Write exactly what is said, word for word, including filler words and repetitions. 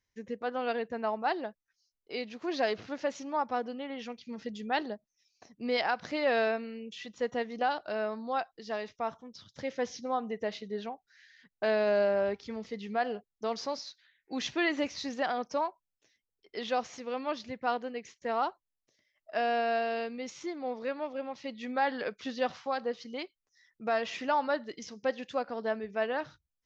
Ils étaient pas dans leur état normal. Et du coup, j'arrive plus facilement à pardonner les gens qui m'ont fait du mal. Mais après, euh, je suis de cet avis-là. Euh, moi, j'arrive par contre très facilement à me détacher des gens euh, qui m'ont fait du mal, dans le sens où je peux les excuser un temps, genre si vraiment je les pardonne, et cetera. Euh, mais s'ils m'ont vraiment, vraiment fait du mal plusieurs fois d'affilée, bah, je suis là en mode, ils sont pas du tout accordés à mes valeurs.